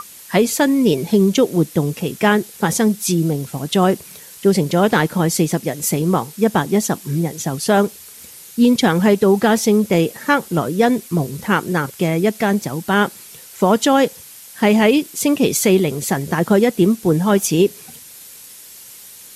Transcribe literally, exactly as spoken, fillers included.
喺新年慶祝活動期間發生致命火災，造成咗大概四十人死亡，一百一十五人受傷。現場係度假勝地克萊恩蒙塔納嘅一間酒吧，火災係喺星期四凌晨大概一點半開始，